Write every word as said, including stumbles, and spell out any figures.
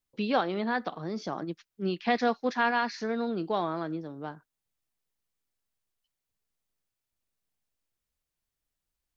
必要，因为它岛很小，你你开车呼嚓嚓十分钟你逛完了，你怎么办？